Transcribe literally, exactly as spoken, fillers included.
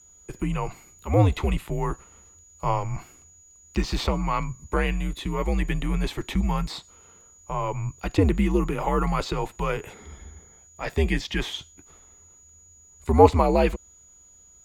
But, you know, I'm only twenty-four. Um, this is something I'm brand new to. I've only been doing this for two months. Um, I tend to be a little bit hard on myself, but I think it's just, for most of my life,